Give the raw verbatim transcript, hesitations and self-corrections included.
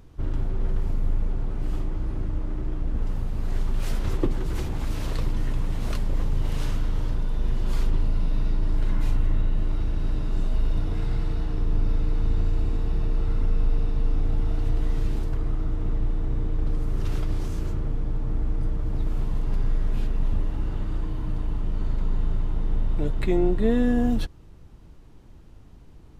Looking good.